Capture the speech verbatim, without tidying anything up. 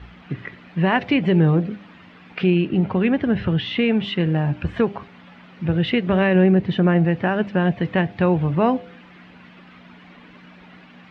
ואהבתי את זה מאוד, כי אם קוראים את המפרשים של הפסוק, בראשית ברא אלוהים את השמיים ואת הארץ, והארץ הייתה תוהו ובוהו,